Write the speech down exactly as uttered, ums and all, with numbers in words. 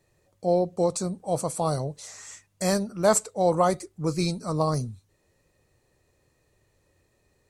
or bottom of a file, and left or right within a line.